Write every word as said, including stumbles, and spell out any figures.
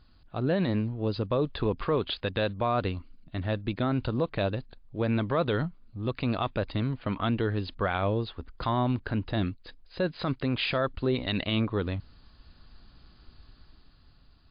Olenin was about to approach the dead body, and had begun to look at it, when the brother, looking up at him from under his brows with calm contempt, said something sharply and angrily.